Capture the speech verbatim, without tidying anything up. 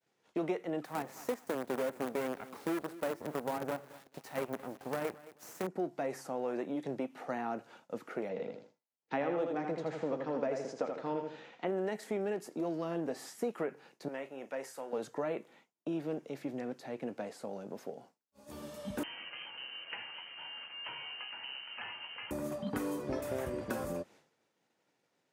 You'll get an entire system to go from being a clueless bass improviser to taking a great, simple bass solo that you can be proud of creating. Hey, I'm Luke McIntosh from become a bassist dot com, and in the next few minutes you'll learn the secret to making your bass solos great, even if you've never taken a bass solo before.